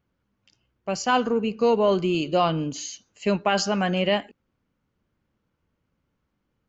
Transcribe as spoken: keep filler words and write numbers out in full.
Passar el Rubicó vol dir, doncs, fer un pas de manera